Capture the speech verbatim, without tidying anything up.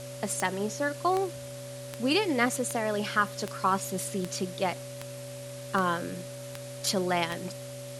a semicircle, we didn't necessarily have to cross the sea to get um, to land.